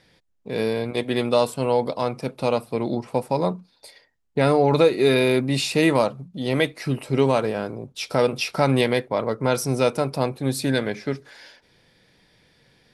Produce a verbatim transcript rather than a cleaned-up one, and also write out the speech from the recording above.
E, ne bileyim daha sonra o Antep tarafları, Urfa falan. Yani orada e, bir şey var. Yemek kültürü var yani. Çıkan, çıkan yemek var. Bak Mersin zaten tantunisiyle meşhur.